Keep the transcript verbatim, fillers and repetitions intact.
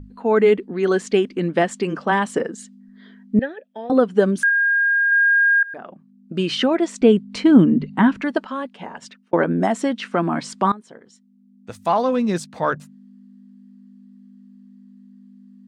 recorded real estate investing classes. Not all of them go. Be sure to stay tuned after the podcast for a message from our sponsors. The following is part